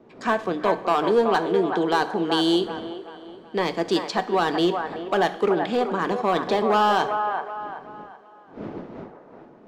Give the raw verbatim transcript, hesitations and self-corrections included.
คาดฝนตกต่อเนื่องหลังหนึ่งตุลาคมนี้นายขจิตชัดวานิชปลัดกรุงเทพมหานครแจ้งว่า